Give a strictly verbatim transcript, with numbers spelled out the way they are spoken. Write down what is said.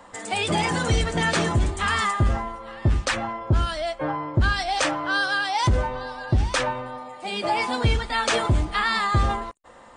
Hey, days a week without you. I, oh yeah, oh yeah, oh yeah. Hey, days a week without you.